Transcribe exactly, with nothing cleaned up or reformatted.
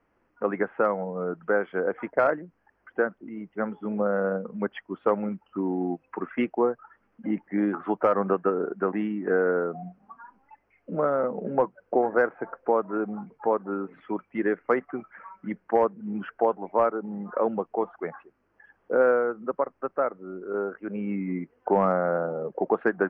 a ligação de Beja a Ficalho, portanto, e tivemos uma, uma discussão muito profícua e que resultaram da, da, dali uh, uma, uma conversa que pode, pode surtir efeito e pode, nos pode levar a uma consequência. Uh, da parte da tarde, uh, reuni com, a, com o Conselho de